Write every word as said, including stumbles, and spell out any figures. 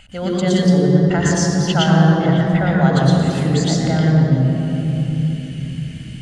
The old gentleman passes the child and paralyzed with fear sat down.